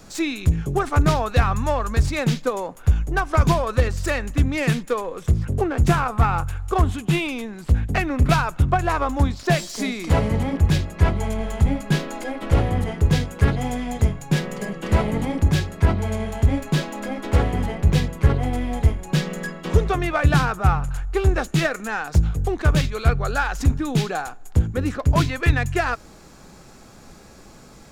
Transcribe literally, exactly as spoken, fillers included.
Sí, huérfano de amor me siento, náufrago de sentimientos. Una chava con sus jeans en un rap bailaba muy sexy. Junto a mí bailaba, qué lindas piernas, un cabello largo a la cintura. Me dijo, oye, ven acá.